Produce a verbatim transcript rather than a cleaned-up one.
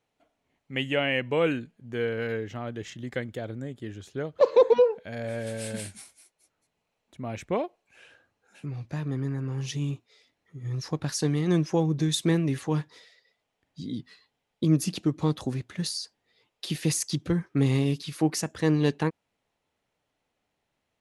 Mais il y a un bol de genre de chili con carne qui est juste là. euh, tu manges pas? Mon père m'amène à manger une fois par semaine, une fois ou deux semaines, des fois. Il, il me dit qu'il peut pas en trouver plus, qu'il fait ce qu'il peut, mais qu'il faut que ça prenne le temps.